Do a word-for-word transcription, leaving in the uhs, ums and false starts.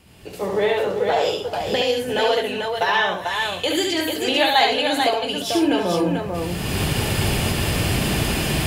For real, like, like things nowhere to be found. Is it just me or like niggas don't be cute no more?